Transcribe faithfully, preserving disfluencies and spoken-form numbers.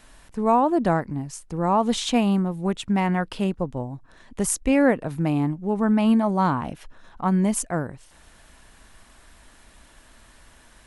Through all the darkness, through all the shame of which men are capable, the spirit of man will remain alive on this earth.